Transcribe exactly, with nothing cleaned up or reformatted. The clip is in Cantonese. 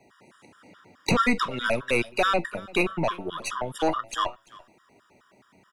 推動兩地加強經貿和創科合作